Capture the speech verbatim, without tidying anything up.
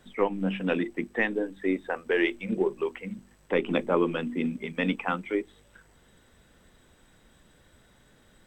strong nationalistic tendencies and very inward-looking, taking a government in, in many countries.